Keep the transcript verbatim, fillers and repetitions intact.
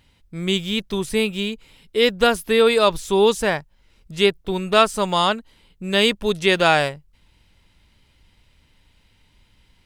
मिगी तुसें गी एह् दसदे होई अफसोस ऐ जे तुं'दा समान नेईं पुज्जे दा ऐ।